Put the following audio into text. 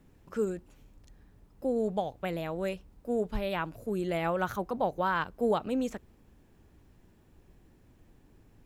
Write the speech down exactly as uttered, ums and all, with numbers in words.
คือกูบอกไปแล้วเว้ยกูพยายามคุยแล้วแล้วเขาก็บอกว่ากูอะไม่มี